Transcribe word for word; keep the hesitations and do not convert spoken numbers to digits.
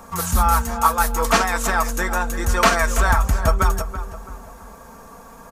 I like your glass house, nigga. Get your ass out. About the